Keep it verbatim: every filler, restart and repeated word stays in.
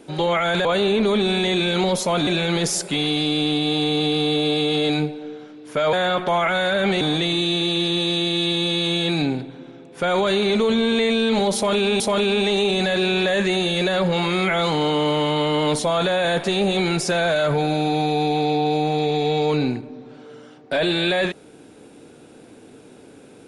ويل للمصلي المسكين فوا طعام لين فويل للمصلين الذين هم عن صلاتهم ساهون الذي